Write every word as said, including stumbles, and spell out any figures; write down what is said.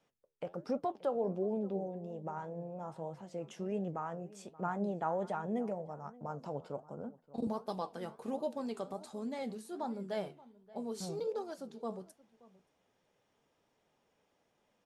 약간 불법적으로 모은 돈이 많아서 사실 주인이 많지, 많이 나오지 않는 경우가 나- 많다고 들었거든? 어, 맞다, 맞다. 야, 그러고 보니까 나 전에 뉴스 봤는데, 어, 뭐, 응. 신림동에서 누가 뭐